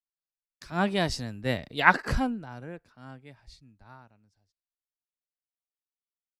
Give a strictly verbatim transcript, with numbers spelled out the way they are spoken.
강하게 하시는데 약한 나를 강하게 하신다라는